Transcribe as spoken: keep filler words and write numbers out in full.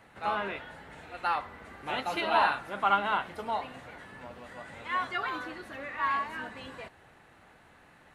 到哪里？那到。没切了，来巴郎啊，你怎么？要就为你提出生日啊，什么第一点？